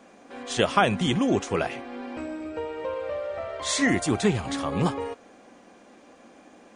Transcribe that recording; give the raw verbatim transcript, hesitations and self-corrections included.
使旱地露出来。事就这样成了。